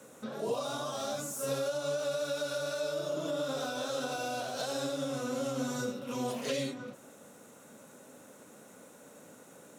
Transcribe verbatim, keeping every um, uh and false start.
وعسى أن تحب